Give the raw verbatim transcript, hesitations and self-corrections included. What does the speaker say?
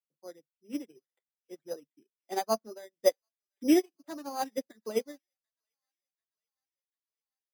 supportive community is really key. And I've also learned that communities come in a lot of different flavors.